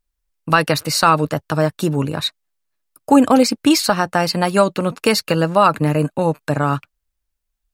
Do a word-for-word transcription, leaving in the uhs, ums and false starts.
vaikeasti saavutettava ja kivulias, kuin olisi pissahätäisenä joutunut keskelle Wagnerin oopperaa.